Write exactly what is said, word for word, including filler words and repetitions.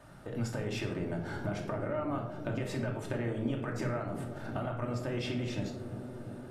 Настоящее время. Наша программа, как я всегда повторяю, не про тиранов, она про настоящую личность.